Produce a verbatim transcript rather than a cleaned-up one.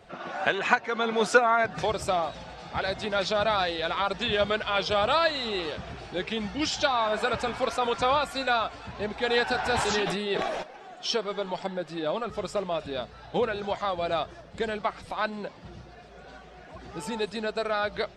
الحكم المساعد. فرصة على دين أجاراي، العرضية من أجاراي، لكن بوشتا ما زالت الفرصة متواصلة، إمكانية التسديد. شباب المحمدية هنا الفرصة الماضية، هنا المحاولة، كان البحث عن زين الدين دراج.